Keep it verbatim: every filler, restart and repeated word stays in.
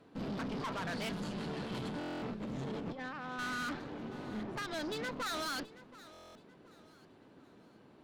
秋葉原です。いやー、多分皆さんは